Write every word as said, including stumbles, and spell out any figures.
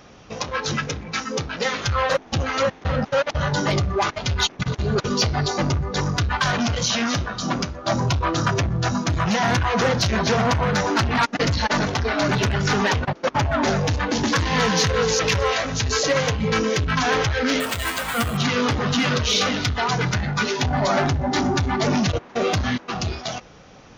You should have thought of that before.